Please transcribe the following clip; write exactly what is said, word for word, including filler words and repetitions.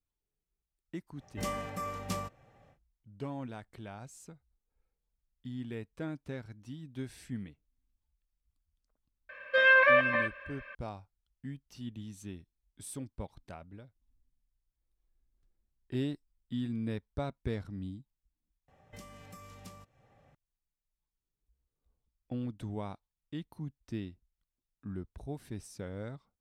Écoutez. Dans la classe, il est interdit de fumer. On ne peut pas utiliser son portable et il n'est pas permis. On doit écouter le professeur